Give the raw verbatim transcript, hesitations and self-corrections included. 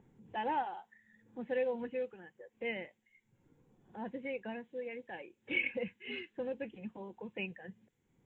たら、もうそれが面白くなっちゃって、あ、私ガラスやりたいってその時に方向転換した。